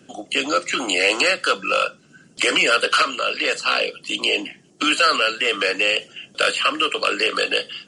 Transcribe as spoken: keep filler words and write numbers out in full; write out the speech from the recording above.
目前个就年年个不了，前面的看到猎差有经验，路上的猎美呢，到差不多都把猎美呢，